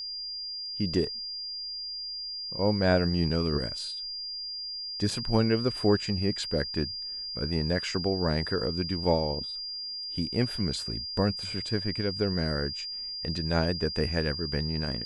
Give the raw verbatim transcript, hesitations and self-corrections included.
He did. Oh, madam, you know the rest. Disappointed of the fortune he expected by the inexorable rancor of the Duvals, he infamously burnt the certificate of their marriage and denied that they had ever been united.